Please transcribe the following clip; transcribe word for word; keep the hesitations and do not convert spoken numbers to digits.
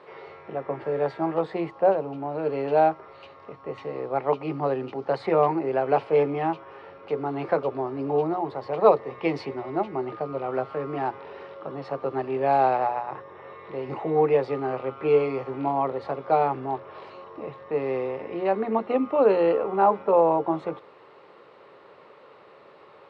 La Confederación Rosista, de algún modo, hereda este, ese barroquismo de la imputación y de la blasfemia que maneja como ninguno un sacerdote. ¿Quién sino, no? Manejando la blasfemia con esa tonalidad de injurias, llena de repliegues, de humor, de sarcasmo, este, y al mismo tiempo de una autoconcepción